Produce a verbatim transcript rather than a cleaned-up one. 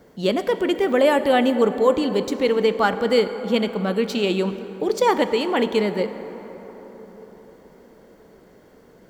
எனக்கு பிடித்த விளையாட்டு அணி ஒரு போட்டியில் வெற்றி பெறுவதை பார்ப்பது எனக்கு மகிழ்ச்சியையும் உற்சாகத்தையும் அளிக்கிறது.